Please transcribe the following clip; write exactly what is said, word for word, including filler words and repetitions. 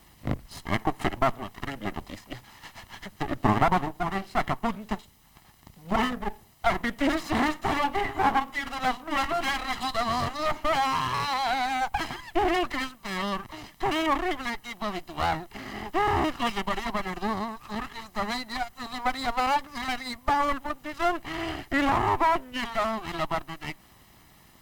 Se ha confirmado la terrible noticia. El programa de humores sacapuntas vuelve a emitirse este domingo a partir de las nueve de R J dos. Y lo que es peor, con el horrible equipo habitual. José María Manordó, Jorge Estabeña, José María Max, Paul Montesol y la baña de la parte técnica.